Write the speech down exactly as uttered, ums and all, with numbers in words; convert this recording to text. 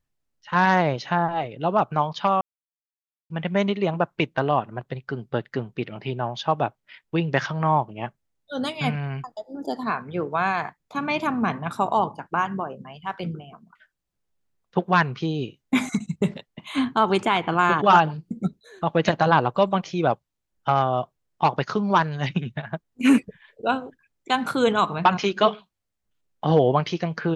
ใช่ใช่แล้วแบบน้องชอบมันไม่ได้เลี้ยงแบบปิดตลอดมันเป็นกึ่งเปิดกึ่งปิดบางทีน้องชอบแบบวิ่งไปข้างนอกอย่างเงี้ยเออนั่นไงอืมพี่มันจะถามอยู่ว่าถ้าไม่ทำหมันนะเขาออกจากบ้านบ่อยไหมถ้าเป็นแมวอะ ทุกวันพี่ ออกไปจ่ายตลาดทุกวันออกไปจ่ายตลาดแล้วก็บางทีแบบเอ่อออกไปครึ่งวันอะไรอย่างเงี้ยก็กลางคืนออกไหมคะบางทีก็โอ้โหบางทีกลางคืน